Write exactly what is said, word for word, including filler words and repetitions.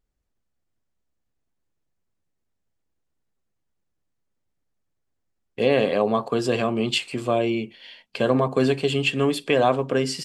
É, é uma coisa realmente que vai, que era uma coisa que a gente não esperava para esse